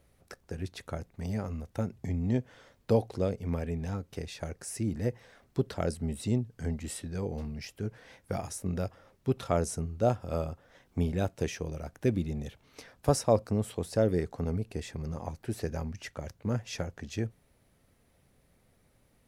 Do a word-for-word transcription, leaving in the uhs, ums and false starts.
yaptıkları çıkartmayı anlatan ünlü Dokla Imarinake şarkısı ile bu tarz müziğin öncüsü de olmuştur ve aslında bu tarzında e, milat taşı olarak da bilinir. Fas halkının sosyal ve ekonomik yaşamını alt üst eden bu çıkartma şarkıcı